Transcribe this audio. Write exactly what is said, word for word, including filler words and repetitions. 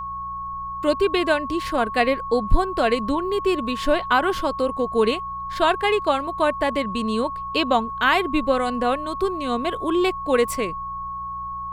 প্রতিবেদনটি সরকারের অভ্যন্তরে দুর্নীতির বিষয়ে আরও সতর্ক করে সরকারি কর্মকর্তাদের বিনিয়োগ এবং আয়ের বিবরণ দেওয়ার নতুন নিয়মের উল্লেখ করেছে।